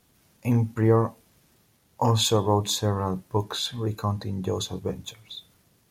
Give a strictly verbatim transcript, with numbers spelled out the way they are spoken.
Imprior also wrote several books recounting Joe's adventures.